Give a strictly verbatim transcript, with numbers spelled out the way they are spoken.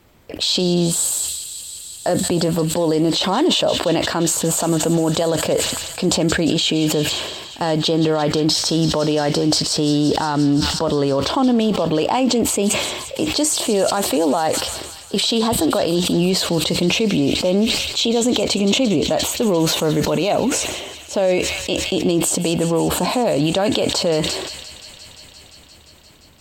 she's a bit of a bull in a china shop when it comes to some of the more delicate contemporary issues of uh, gender identity, body identity, um, bodily autonomy, bodily agency. It just feel I feel like if she hasn't got anything useful to contribute, then she doesn't get to contribute. That's the rules for everybody else. So it, it needs to be the rule for her. You don't get to